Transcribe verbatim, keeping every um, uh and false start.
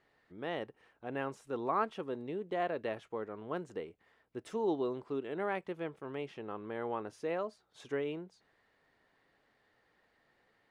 Med announced the launch of a new data dashboard on Wednesday. The tool will include interactive information on marijuana sales, strains,